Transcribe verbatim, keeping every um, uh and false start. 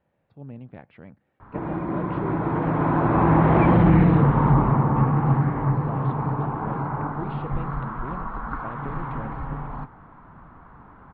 Manufacturing. Get that luxury slash upgrade, free shipping and three hundred sixty-five day returns.